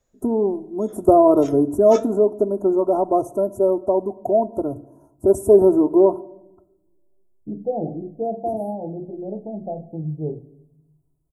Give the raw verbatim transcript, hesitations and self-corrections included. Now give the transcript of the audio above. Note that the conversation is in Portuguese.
Muito, muito da hora, velho. Tinha outro jogo também que eu jogava bastante, é o tal do Contra. Não sei se você já jogou. Então, isso que eu ia falar, o meu primeiro contato com o videogame